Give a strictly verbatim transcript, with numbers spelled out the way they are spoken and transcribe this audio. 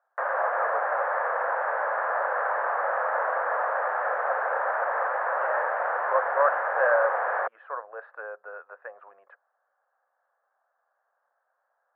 You already said, you sort of listed the, the things we need to